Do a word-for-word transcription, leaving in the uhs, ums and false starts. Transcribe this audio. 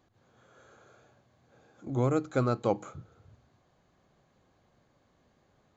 город канатоп